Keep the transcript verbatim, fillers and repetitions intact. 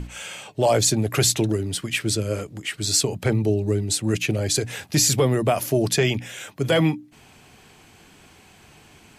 Lives in the Crystal Rooms, which was a which was a sort of pinball rooms, Rich and I. So this is when we were about fourteen. But then